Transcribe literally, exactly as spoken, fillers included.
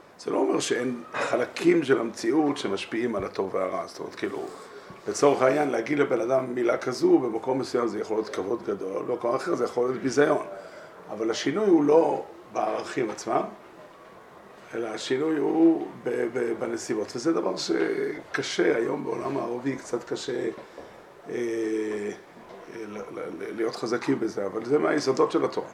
זה לא אומר שאין חלקים של המציאות שמשפיעים על הטוב והרע. זאת אומרת, כאילו, לצורך העניין, להגיד לבן אדם מילה כזו, במקום מסוים זה יכול להיות כבוד גדול, במקום אחר זה יכול להיות ביזיון. אבל השינוי הוא לא בערכים עצמם, אלא השינוי הוא בנסיבות. וזה דבר שקשה היום בעולם הערבי, קצת קשה להיות חזקים בזה, אבל זה מהיסודות של התורה.